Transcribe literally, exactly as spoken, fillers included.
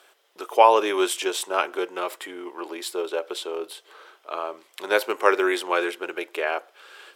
the quality was just not good enough to release those episodes. Um, and that's been part of the reason why there's been a big gap.